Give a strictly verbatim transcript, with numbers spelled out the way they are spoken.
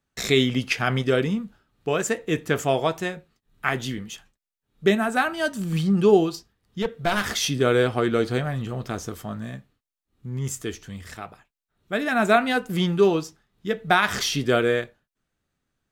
خیلی کمی داریم باعث اتفاقات عجیبی میشن. به نظر میاد ویندوز یه بخشی داره، هایلایت های من اینجا متاسفانه نیستش تو این خبر، ولی به نظر میاد ویندوز یه بخشی داره